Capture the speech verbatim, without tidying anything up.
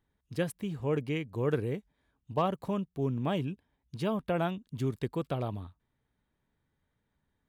ᱡᱟᱹᱥᱛᱤ ᱦᱚᱲᱜᱮ ᱜᱚᱲᱨᱮ ᱵᱟᱨ ᱠᱷᱚᱱ ᱯᱩᱱ ᱢᱟᱭᱤᱞ ᱡᱟᱣ ᱴᱟᱲᱟᱝ ᱡᱩᱨ ᱛᱮᱠᱚ ᱛᱟᱲᱟᱢᱟ ᱾